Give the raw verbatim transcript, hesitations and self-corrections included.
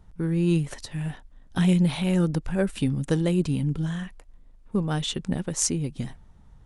breathed her, I inhaled the perfume of the lady in black, whom I should never see again.